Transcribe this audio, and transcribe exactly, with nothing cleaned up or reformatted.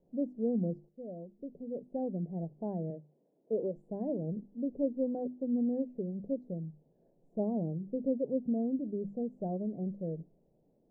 This room was chill because it seldom had a fire. It was silent because remote from the nursery and kitchen. Solemn because it was known to be so seldom entered.